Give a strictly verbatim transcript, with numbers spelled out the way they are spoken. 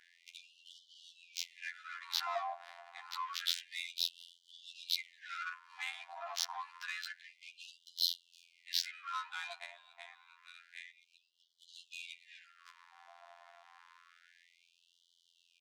Entonces tenéis vehículos con tres acompañantes, estimulando el, el, el, el, el